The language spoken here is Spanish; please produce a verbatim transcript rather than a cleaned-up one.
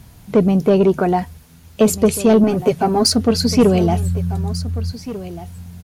de Mente Agrícola, especialmente famoso por sus ciruelas.